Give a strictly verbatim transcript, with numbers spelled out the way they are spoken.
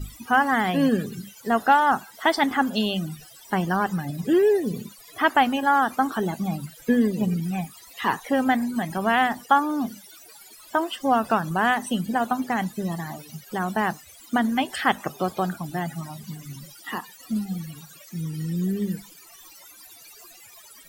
เพราะอะไรแล้วก็ถ้าฉันทำเองไปรอดไหมถ้าไปไม่รอดต้องคอลแลบไงอย่างนี้ไงค่ะคือมันเหมือนกับว่าต้องต้องชัวร์ก่อนว่าสิ่งที่เราต้องการคืออะไรแล้วแบบมันไม่ขัดกับตัวตนของแบรนด์ของเราค่ะอืม